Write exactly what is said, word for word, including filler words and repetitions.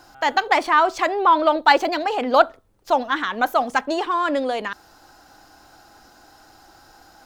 แต่ตั้งแต่เช้าฉันมองลงไปฉันยังไม่เห็นรถส่งอาหารมาส่งสักยี่ห้อนึงเลยนะ